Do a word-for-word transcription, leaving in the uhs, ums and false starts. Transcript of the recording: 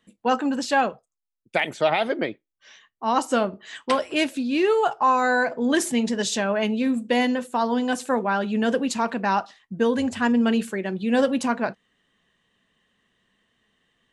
Welcome to the show. Thanks for having me. Awesome. Well, if you are listening to the show and you've been following us for a while, you know that we talk about building time and money freedom. You know that we talk about